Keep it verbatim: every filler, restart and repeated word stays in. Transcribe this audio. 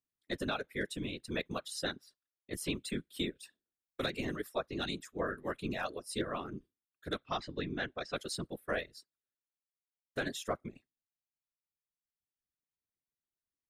It did not appear to me to make much sense. It seemed too cute. But I began reflecting on each word, working out what Ciarán could have possibly meant by such a simple phrase. Then it struck me.